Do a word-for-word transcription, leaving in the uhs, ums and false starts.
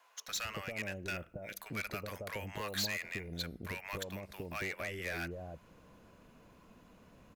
Musta sanoinkin, että, että nyt kun vertaa tuohon Pro Maxiin, niin se Pro Max tuntuu aivan jäät.